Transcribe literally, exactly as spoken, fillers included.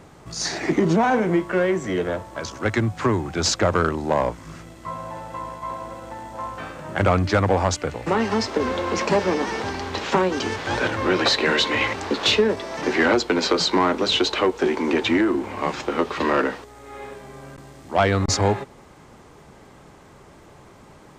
You're driving me crazy, you know. As Rick and Prue discover love. And on General Hospital. My husband is clever enough to find you. That really scares me. It should. If your husband is so smart, let's just hope that he can get you off the hook for murder. Ryan's hope